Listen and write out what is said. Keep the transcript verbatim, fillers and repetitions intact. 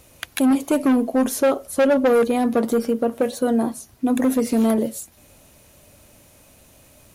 En este concurso solo podrían participar personas no profesionales.